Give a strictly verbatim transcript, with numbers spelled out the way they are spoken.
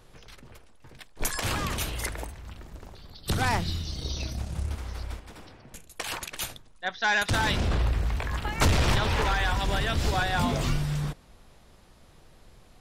Crash. Left side, left side. Nhớ của ai à? Không phải nhớ của ai à?